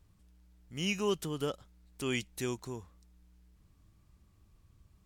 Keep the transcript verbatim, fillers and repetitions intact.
見事だと言っておこう。